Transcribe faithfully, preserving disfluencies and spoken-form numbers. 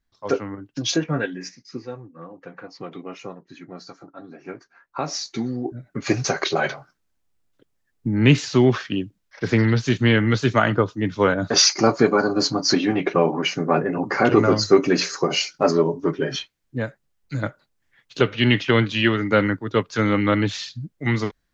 Da, dann stell ich mal eine Liste zusammen, ne? Und dann kannst du mal drüber schauen, ob dich irgendwas davon anlächelt. Hast du ja. Winterkleidung? Nicht so viel. Deswegen müsste ich mir müsste ich mal einkaufen gehen vorher. Ich glaube, wir beide müssen mal zu Uniqlo huschen, weil in Hokkaido genau. wird es wirklich frisch. Also wirklich. Ja, ja. Ich glaube, Uniqlo und Gio sind dann eine gute Option, um dann nicht umso